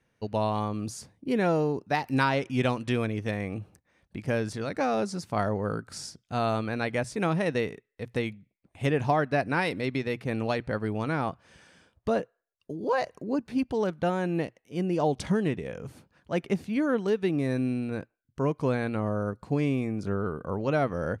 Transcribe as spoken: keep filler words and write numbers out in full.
bombs. You know, that night you don't do anything because you're like, oh, it's just fireworks. Um, and I guess, you know, hey, they if they hit it hard that night, maybe they can wipe everyone out. But what would people have done in the alternative? Like, if you're living in Brooklyn or Queens or or whatever,